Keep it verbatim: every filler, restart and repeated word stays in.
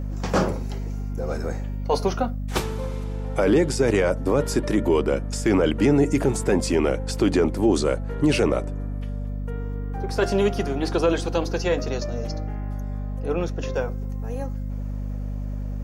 Давай, давай. Толстушка? Олег Заря, двадцать три года, сын Альбины и Константина, студент вуза, не женат. Ты, кстати, не выкидывай, мне сказали, что там статья интересная есть. Я вернусь, почитаю. Поел?